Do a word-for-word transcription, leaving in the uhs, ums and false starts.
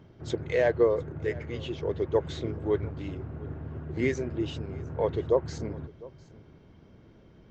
Zum Ärger der Griechisch-Orthodoxen wurden die wesentlichen orthodoxen